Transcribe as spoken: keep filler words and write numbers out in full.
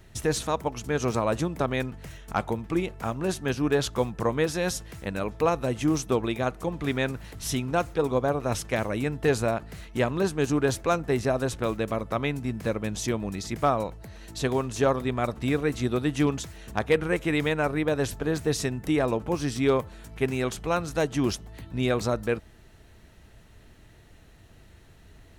es fa pocs mesos a l'Ajuntament a complir amb les mesures compromeses en el Pla d'Ajust d'Obligat Compliment signat pel Govern d'Esquerra i Entesa i amb les mesures plantejades pel Departament d'Intervenció Municipal. Segons Jordi Martí, regidor de Junts, aquest requeriment arriba després de sentir a l'oposició que ni els plans d'ajust ni els advertiments